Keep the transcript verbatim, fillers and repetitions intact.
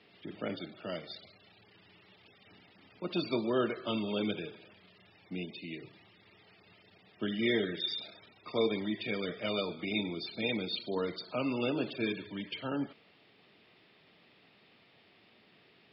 Dear friends in Christ, what does the word unlimited mean to you? For years, clothing retailer L L Bean was famous for its unlimited return